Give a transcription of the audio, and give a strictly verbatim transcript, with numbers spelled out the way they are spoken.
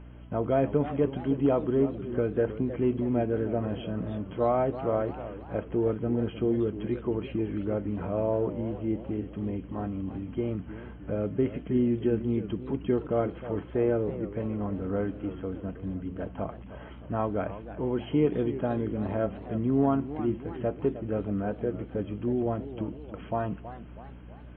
Now guys, don't forget to do the upgrades because definitely do matter, as I mentioned, and try, try. Afterwards I'm going to show you a trick over here regarding how easy it is to make money in this game. Uh, basically you just need to put your cards for sale depending on the rarity, so it's not going to be that hard. Now guys, over here every time you're going to have a new one, please accept it, it doesn't matter because you do want to find